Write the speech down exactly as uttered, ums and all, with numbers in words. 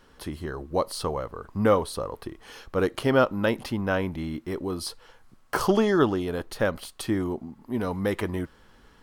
here whatsoever. No subtlety. But it came out in nineteen ninety. It was clearly an attempt to, you know, make a new